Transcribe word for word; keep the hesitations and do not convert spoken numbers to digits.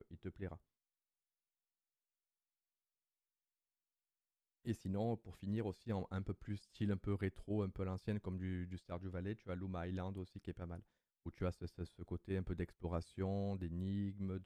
il te plaira. Et sinon, pour finir aussi, en un peu plus style un peu rétro, un peu à l'ancienne, comme du, du Stardew Valley, tu as Luma Island aussi qui est pas mal. Où tu as ce, ce, ce côté un peu d'exploration, d'énigmes,